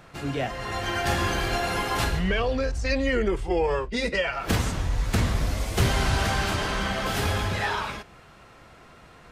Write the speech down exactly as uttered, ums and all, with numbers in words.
We get Melnitz in uniform. Yeah.